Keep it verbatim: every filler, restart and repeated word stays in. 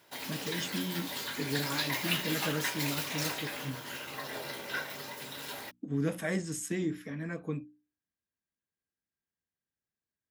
ما تلاقيش فيه غير عائلتين ثلاثة بس اللي معاك في مصر الكلام. وده في عز الصيف، يعني أنا كنت